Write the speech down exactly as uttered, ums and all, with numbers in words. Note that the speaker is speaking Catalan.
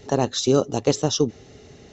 interacció d'aquesta substància